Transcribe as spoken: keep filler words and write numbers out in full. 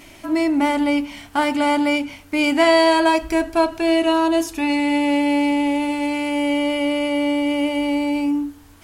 Me madly, I gladly be there like a puppet on a string.